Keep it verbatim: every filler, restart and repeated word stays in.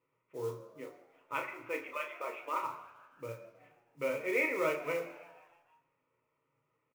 For, you know, I didn't think he let anybody smile. But, but at any rate, when,